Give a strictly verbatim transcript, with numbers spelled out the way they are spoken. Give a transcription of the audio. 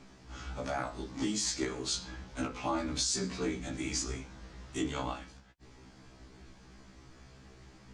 about these skills and applying them simply and easily in your life.